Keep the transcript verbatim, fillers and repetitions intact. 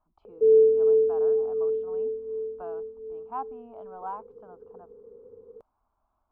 to you feeling better emotionally, both being happy and relaxed and those kind of